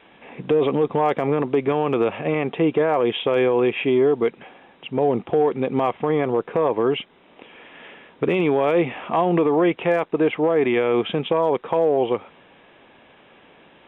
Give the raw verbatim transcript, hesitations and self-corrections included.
It doesn't look like I'm going to be going to the Antique Alley sale this year, but it's more important that my friend recovers. But anyway, on to the recap of this radio. Since all the calls are